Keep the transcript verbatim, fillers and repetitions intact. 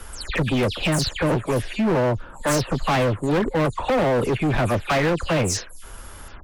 Could be a camp stove with fuel, or a supply of wood or coal if you have a fireplace.